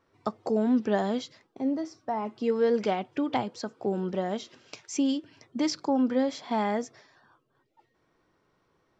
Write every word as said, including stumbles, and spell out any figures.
a comb brush. In this pack you will get two types of comb brush. See, this comb brush has